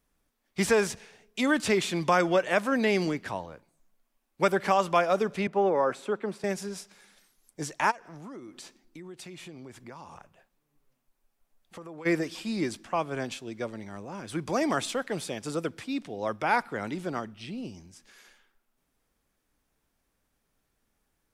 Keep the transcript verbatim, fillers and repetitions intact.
He says, irritation, by whatever name we call it, whether caused by other people or our circumstances, is at root irritation with God for the way that he is providentially governing our lives. We blame our circumstances, other people, our background, even our genes.